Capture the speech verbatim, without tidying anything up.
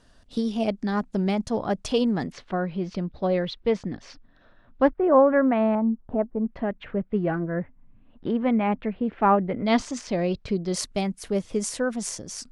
He had not the mental attainments for his employer's business. But the older man kept in touch with the younger, even after he found it necessary to dispense with his services.